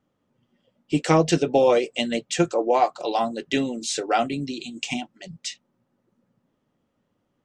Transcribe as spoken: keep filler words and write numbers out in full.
He called to the boy, and they took a walk along the dunes surrounding the encampment.